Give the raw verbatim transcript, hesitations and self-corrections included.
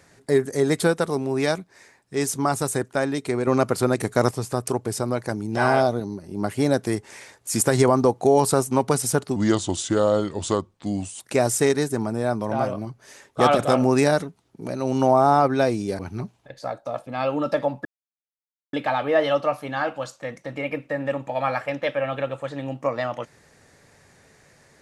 El, el hecho de tartamudear es más aceptable que ver a una persona que a cada rato está tropezando al caminar. Claro. Im- Imagínate, si estás llevando cosas, no puedes hacer tu vida social, o sea, tus quehaceres de manera normal, Claro, ¿no? Ya claro, claro. tartamudear, bueno, uno habla y ya, pues, ¿no? Exacto. Al final uno te complica la vida y el otro al final pues te, te tiene que entender un poco más la gente, pero no creo que fuese ningún problema. Pues